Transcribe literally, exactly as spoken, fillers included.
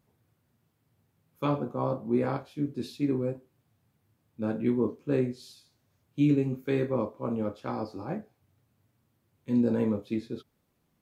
Father God, we ask you to see to it that you will place healing favor upon your child's life in the name of Jesus.